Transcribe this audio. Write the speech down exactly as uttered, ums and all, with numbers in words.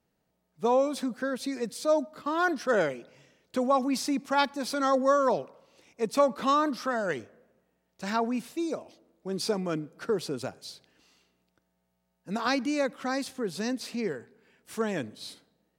Those who curse you, it's so contrary to what we see practiced in our world. It's so contrary to how we feel when someone curses us. And the idea Christ presents here, friends,